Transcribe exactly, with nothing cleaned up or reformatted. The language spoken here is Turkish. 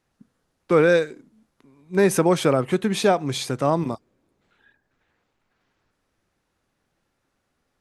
Böyle neyse boş ver abi. Kötü bir şey yapmış işte, tamam mı?